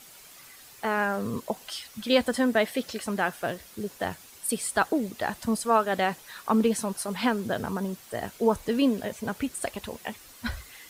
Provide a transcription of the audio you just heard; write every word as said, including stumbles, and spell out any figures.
Um, och Greta Thunberg fick liksom därför lite sista ordet. Hon svarade, ja men det är sånt som händer när man inte återvinner sina pizzakartonger.